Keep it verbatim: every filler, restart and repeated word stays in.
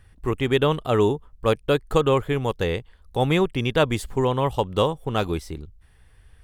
প্ৰতিবেদন আৰু প্ৰত্যক্ষদৰ্শীৰ মতে কমেও তিনিটা বিস্ফোৰণৰ শব্দ শুনা গৈছিল।